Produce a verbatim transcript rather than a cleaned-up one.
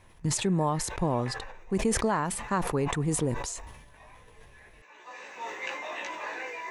Mister Moss paused, with his glass halfway to his lips.